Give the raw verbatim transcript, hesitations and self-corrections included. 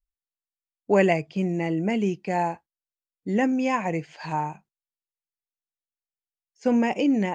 ولكن الملك لم يعرفها. ثم إن